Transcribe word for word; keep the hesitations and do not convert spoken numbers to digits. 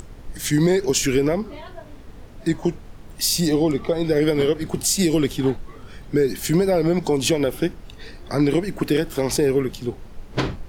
Fumer au Suriname, il coûte six euros le quand il arrive en Europe, il coûte six euros le kilo. Mais fumer dans les mêmes conditions en Afrique, en Europe, il coûterait trente-cinq euros le kilo.